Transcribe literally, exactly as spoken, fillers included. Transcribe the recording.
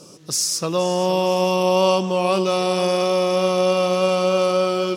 السلام على